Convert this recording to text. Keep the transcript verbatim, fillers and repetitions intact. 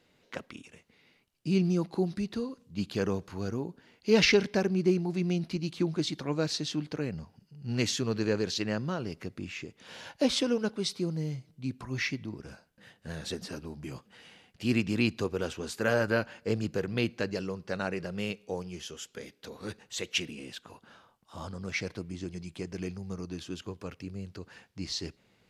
capire. Il mio compito, dichiarò Poirot, è accertarmi dei movimenti di chiunque si trovasse sul treno. Nessuno deve aversene a male, capisce? È solo una questione di procedura. Ah, senza dubbio. Tiri diritto per la sua strada e mi permetta di allontanare da me ogni sospetto, se ci riesco. Oh, non ho certo bisogno di chiederle il numero del suo scompartimento, disse